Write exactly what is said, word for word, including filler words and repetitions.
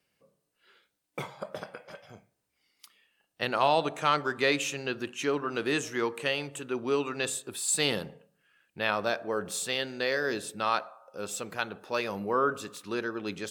And all the congregation of the children of Israel came to the wilderness of Sin. Now that word sin there is not uh, some kind of play on words. It's literally just